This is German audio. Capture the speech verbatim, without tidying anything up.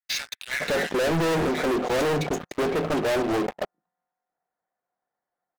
Stadt Glendale in Kalifornien profitierte von seinen Wohltaten.